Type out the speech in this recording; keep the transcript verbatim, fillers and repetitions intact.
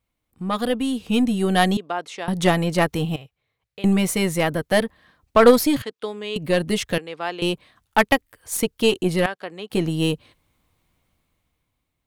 مغربی ہند یونانی بادشاہ جانے جاتے ہیں، ان میں سے زیادہ تر پڑوسی خطوں میں گردش کرنے والے اٹک سکے اجرا کرنے کے لیے